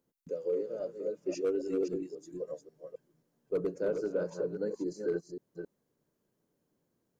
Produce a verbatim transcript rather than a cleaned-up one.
دقایق اول فشار زیادی روی بازیکنان بود و به طرز وحشتناکی استرس